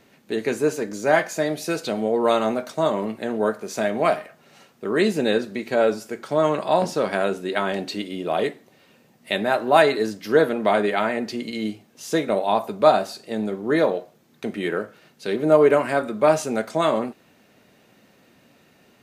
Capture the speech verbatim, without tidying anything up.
because this exact same system will run on the clone and work the same way. The reason is because the clone also has the I N T E light, and that light is driven by the I N T E signal off the bus in the real computer. So even though we don't have the bus in the clone,